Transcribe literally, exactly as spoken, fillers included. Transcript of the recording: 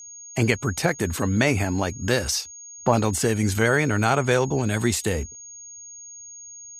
and get protected from mayhem like this. Bundled savings variant are not available in every state.